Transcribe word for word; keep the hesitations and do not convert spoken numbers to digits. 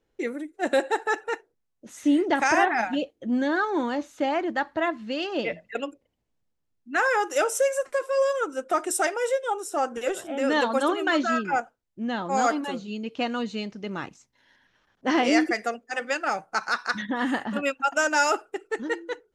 livre. Sim, dá pra Cara, ver. Não, é sério, dá pra eu, ver. eu não. Não, eu, eu sei o que você tá falando. Eu tô aqui só imaginando só. Deus, É, Deus, Não, depois tu não me imagine. manda Não, não foto. imagine que é nojento demais. É, Aí, cara, então não quero ver, não. Não me manda, não.